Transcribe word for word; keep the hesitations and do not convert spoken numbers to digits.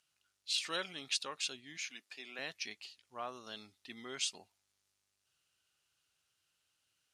Straddling stocks are usually pelagic rather than demersal.